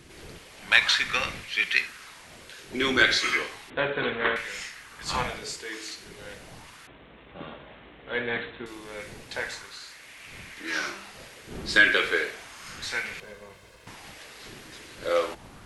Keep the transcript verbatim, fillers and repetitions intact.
Mexico City. New Mexico. That's in America. It's one of the states in America. Right next to uh, Texas. Yeah. Santa Fe. Santa Fe. Oh.